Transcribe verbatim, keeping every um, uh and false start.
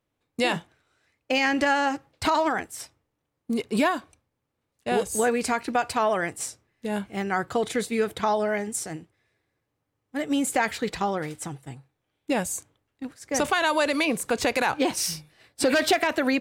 Yeah. And uh, tolerance. Y- yeah. Yes. Well, we talked about tolerance. Yeah. And our culture's view of tolerance and what it means to actually tolerate something. Yes. It was good. So find out what it means. Go check it out. Yes. So go check out the replay